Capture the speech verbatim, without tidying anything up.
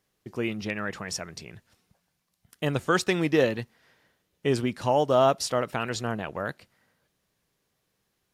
in January twenty seventeen. And the first thing we did is we called up Startup Founders in our network,